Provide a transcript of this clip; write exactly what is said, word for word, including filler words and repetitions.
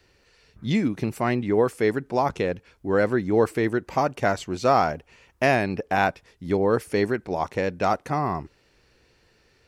You can find your favorite blockhead wherever your favorite podcasts reside and at your favorite blockhead dot com.